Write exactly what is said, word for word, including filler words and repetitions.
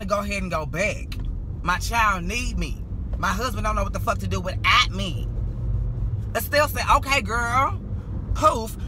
go ahead and go back. My child need me. My husband don't know what the fuck to do without me. Estelle said, okay, girl. Poof.